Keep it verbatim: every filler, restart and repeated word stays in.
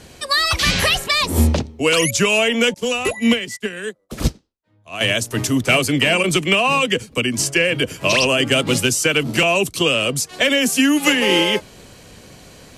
I want it for Christmas! Well, join the club, mister. I asked for two thousand gallons of nog, but instead, all I got was the set of golf clubs, an S U V,